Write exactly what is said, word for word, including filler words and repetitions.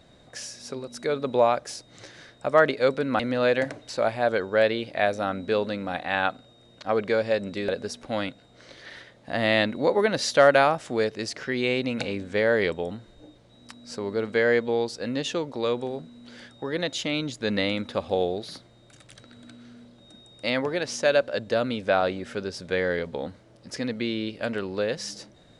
So let's go to the blocks. I've already opened my emulator, so I have it ready as I'm building my app. I would go ahead and do that at this point. And what we're going to start off with is creating a variable. So we'll go to variables, initial global. We're going to change the name to holes. And we're going to set up a dummy value for this variable. It's going to be under list.